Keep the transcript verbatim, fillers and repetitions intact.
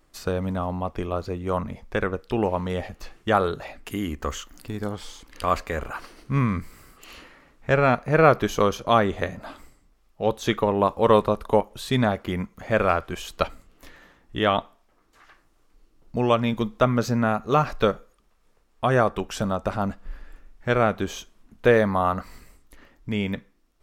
Ja minä olen Matilaisen Joni. Tervetuloa miehet jälleen. Kiitos. Kiitos. Taas kerran. Mm. Herä, herätys olisi aiheena. Otsikolla odotatko sinäkin herätystä? Ja mulla niin kuin tämmöisenä lähtöajatuksena tähän herätysteemaan, niin